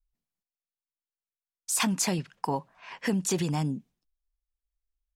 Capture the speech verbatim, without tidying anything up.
상처 입고 흠집이 난